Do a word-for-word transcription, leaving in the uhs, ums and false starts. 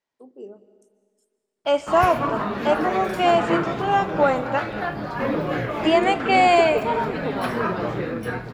Estúpido. Exacto. Es como que si tú te das cuenta, tiene que